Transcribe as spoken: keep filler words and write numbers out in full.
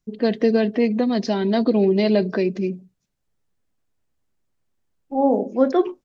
करते करते एकदम अचानक रोने लग गई थी। ओ, वो तो